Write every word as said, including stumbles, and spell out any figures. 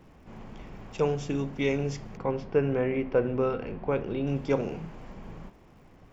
Cheong Soo Pieng Constance Mary Turnbull and Quek Ling Kiong